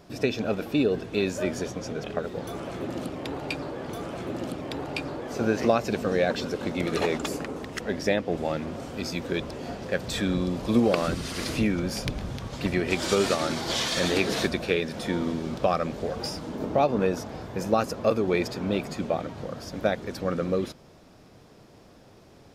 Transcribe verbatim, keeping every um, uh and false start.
manifestation of the field is the existence of this particle. So there's lots of different reactions that could give you the Higgs. For example, one is you could have two gluons that fuse, give you a Higgs boson, and the Higgs could decay into two bottom quarks. The problem is there's lots of other ways to make two bottom quarks. In fact, it's one of the most